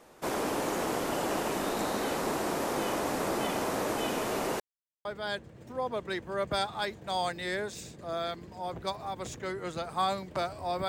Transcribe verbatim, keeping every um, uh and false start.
I've had probably for about eight, nine years. Um, I've got other scooters at home, but I've